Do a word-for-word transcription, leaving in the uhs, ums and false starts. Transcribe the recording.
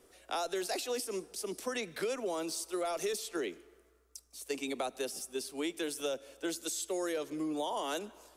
Uh, there's actually some, some pretty good ones throughout history. I was thinking about this this week. There's the, there's the story of Mulan,